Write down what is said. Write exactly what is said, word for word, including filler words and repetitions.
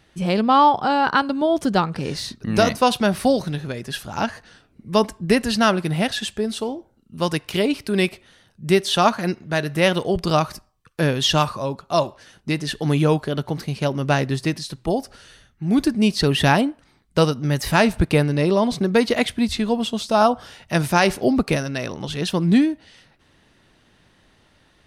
helemaal uh, aan de mol te danken is. Nee. Dat was mijn volgende gewetensvraag. Want dit is namelijk een hersenspinsel wat ik kreeg toen ik dit zag. En bij de derde opdracht uh, zag ook... oh, dit is om een joker en er komt geen geld meer bij, dus dit is de pot. Moet het niet zo zijn dat het met vijf bekende Nederlanders... een beetje Expeditie Robinson-stijl... en vijf onbekende Nederlanders is? Want nu...